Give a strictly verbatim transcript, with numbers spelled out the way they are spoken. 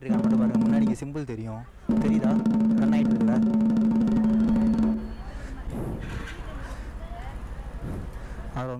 இருக்கான்னு மட்டும் பாருங்கள். முன்னாடி இங்கே சிம்பிள் தெரியும், தெரியுதா? ரன் ஆகிட்டு இருக்குல்ல. அது